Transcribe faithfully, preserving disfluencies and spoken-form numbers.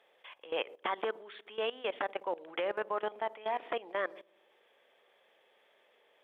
E, talde guztiei esateko gure borondatea zein dan.